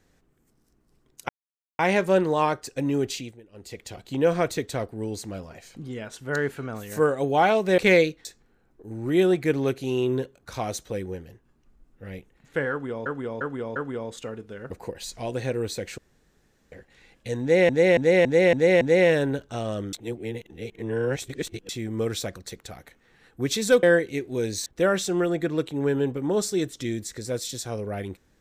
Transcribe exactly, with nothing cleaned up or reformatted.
I have unlocked a new achievement on TikTok. You know how TikTok rules my life. Yes, very familiar. For a while there, okay, really good looking cosplay women, right? Fair. We all, we all, we all, we all started there. Of course, all the heterosexual. And then, then, then, then, then, then, um, to motorcycle TikTok, which is okay. It was, there are some really good looking women, but mostly it's dudes because that's just how the riding